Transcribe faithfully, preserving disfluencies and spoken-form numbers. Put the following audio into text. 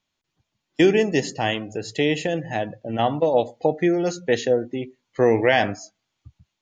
During this time the station had a number of popular specialty programmes.